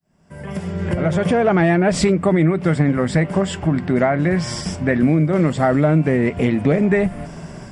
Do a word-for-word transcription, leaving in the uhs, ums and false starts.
A las ocho de la mañana, cinco minutos en los ecos culturales del mundo nos hablan de El Duende